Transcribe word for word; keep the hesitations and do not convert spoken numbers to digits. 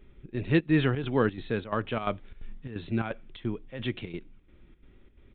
and his, these are his words. He says, our job is not to educate,